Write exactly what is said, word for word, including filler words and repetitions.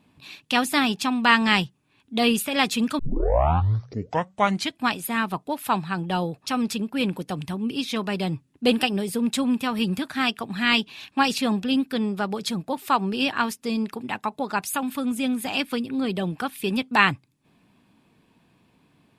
kéo dài trong ba ngày. Đây sẽ là chuyến công của các quan chức ngoại giao và quốc phòng hàng đầu trong chính quyền của Tổng thống Mỹ Joe Biden. Bên cạnh nội dung chung theo hình thức hai cộng hai, Ngoại trưởng Blinken và Bộ trưởng Quốc phòng Mỹ Austin cũng đã có cuộc gặp song phương riêng rẽ với những người đồng cấp phía Nhật Bản.